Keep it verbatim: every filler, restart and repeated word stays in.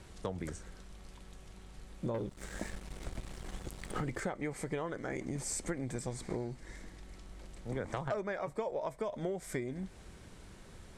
Zombies. Lol. Holy crap, you're freaking on it, mate. You're sprinting to this hospital. I'm gonna die. Oh, mate, I've got what? I've got morphine.